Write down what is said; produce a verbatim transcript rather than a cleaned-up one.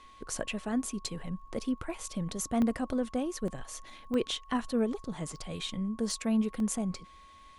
took such a fancy to him that he pressed him to spend a couple of days with us, which, after a little hesitation, the stranger consented.